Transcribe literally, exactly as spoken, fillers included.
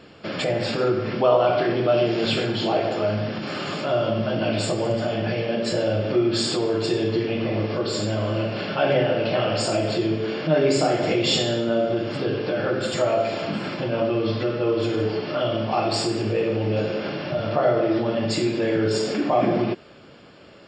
transferred well after anybody in this room's lifetime, um, and not just a one-time payment to boost or to do anything with personnel. And I mean on the county side too. You know, the citation, the, the, the Hertz truck, you know, those those are um, obviously debatable, but uh, priority one and two there is probably